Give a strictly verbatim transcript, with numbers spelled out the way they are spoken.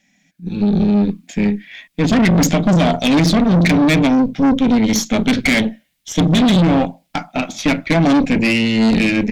Mm, sì. E sai che questa cosa risuona anche a me da un punto di vista, perché sebbene io ah, ah, sia più amante dei, eh,